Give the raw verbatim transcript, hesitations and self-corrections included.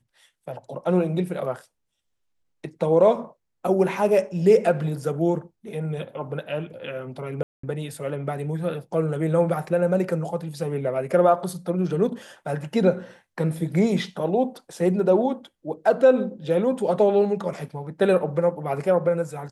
فالقرآن والإنجيل في الأواخر. التوراة أول حاجة ليه قبل الزبور؟ لأن ربنا قال ترى بني إسرائيل من بعد موسى قالوا النبي لهم بعث لنا ملكا نقاتل في سبيل الله. بعد كده بقى قصة طالوت وجالوت. بعد كده كان في جيش طالوت سيدنا داوود وقتل جالوت وأعطاه الله الملك والحكمة، وبالتالي ربنا بعد كده ربنا نزل عليه